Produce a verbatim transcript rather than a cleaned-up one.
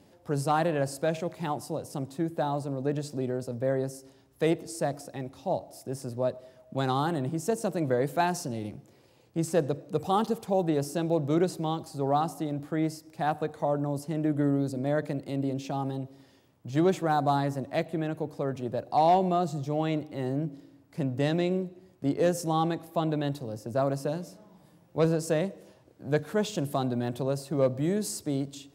presided at a special council at some two thousand religious leaders of various faiths, sects, and cults. This is what went on, and he said something very fascinating. He said, the, the pontiff told the assembled Buddhist monks, Zoroastrian priests, Catholic cardinals, Hindu gurus, American Indian shaman, Jewish rabbis, and ecumenical clergy that all must join in condemning the Islamic fundamentalists. Is that what it says? What does it say? The Christian fundamentalists who abuse speech